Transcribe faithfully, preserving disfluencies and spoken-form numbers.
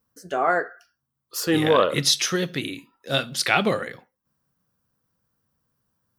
It's dark. Seen yeah, what? It's trippy. Uh, Sky Burial.